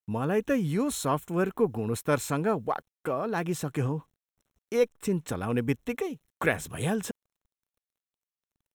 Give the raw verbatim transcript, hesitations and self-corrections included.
मलाई त यो सफ्टवेयरको गुणस्तरसँग वाक्क लागिसक्यो हौ। एकछिन चलाउने बित्तिकै क्र्यास भइहाल्छ।